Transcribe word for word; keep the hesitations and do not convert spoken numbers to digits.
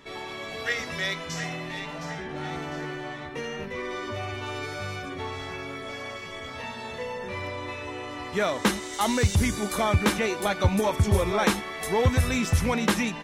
Yo, I make people congregate like a moth to a light. Roll at least twenty deep